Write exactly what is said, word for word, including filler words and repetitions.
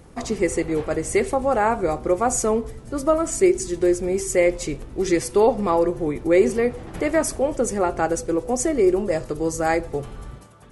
A Corte recebeu o parecer favorável à aprovação dos balancetes de dois mil e sete. O gestor, Mauro Rui Weisler, teve as contas relatadas pelo conselheiro Humberto Bosaipo.